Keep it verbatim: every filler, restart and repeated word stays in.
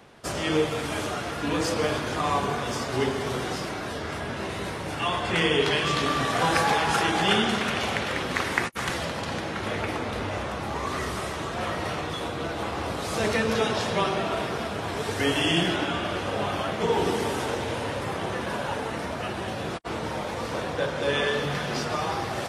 Still, most when come is weakness. Okay, mention first density. Second touch run. Ready? Go. That day, start.